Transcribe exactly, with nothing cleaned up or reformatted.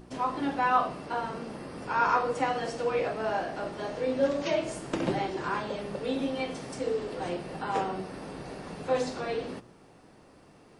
Talking about, um, I, I will tell the story of a of the Three Little Pigs, and I am reading it to like um, first grade